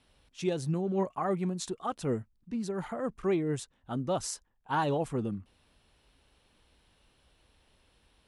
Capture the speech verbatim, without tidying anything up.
She has no more arguments to utter. These are her prayers, and thus I offer them.